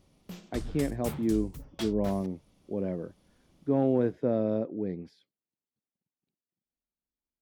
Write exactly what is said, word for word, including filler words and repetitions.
I can't help you. You're wrong. Whatever. Going with uh, Wings.